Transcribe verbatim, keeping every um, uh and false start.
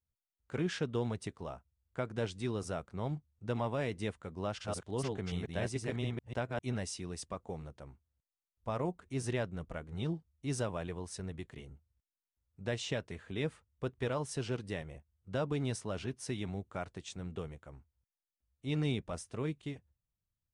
Крыша дома текла. Как дождило за окном, домовая девка Глаша с ложками и тазиками так и носилась по комнатам. Порог изрядно прогнил и заваливался на бекрень. Дощатый хлев подпирался жердями, дабы не сложиться ему карточным домиком. Иные постройки